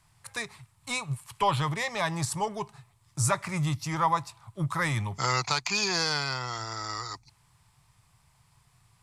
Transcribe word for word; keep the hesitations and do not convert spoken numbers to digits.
и в то же время они смогут закредитировать Украину. Такие